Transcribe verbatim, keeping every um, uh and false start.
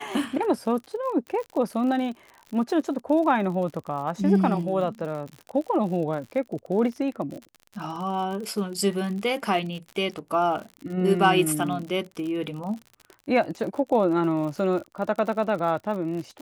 でもそっちの方が結構そんなに、もちろんちょっと郊外の方とか、う静かな方だっん。たら、個々の方が結構効率いいかも。ああ、その自分で買いに行ってとか、うー Uber Eats 頼ん。んでっていうよりも？いや、ちょ個々あの、その方方々が多分一